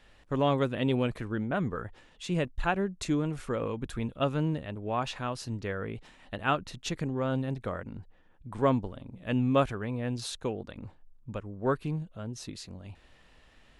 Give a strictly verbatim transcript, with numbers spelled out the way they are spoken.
For longer than anyone could remember, she had pattered to and fro between oven and wash-house and dairy, and out to chicken run and garden, grumbling and muttering and scolding, but working unceasingly.